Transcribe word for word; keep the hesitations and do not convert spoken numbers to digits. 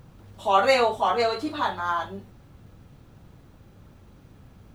ขอเร็วขอเร็วที่ผ่านมา